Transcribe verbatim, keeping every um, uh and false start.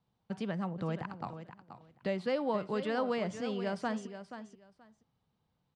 基本上我都会打到。对，所以我我觉得我也是一个算是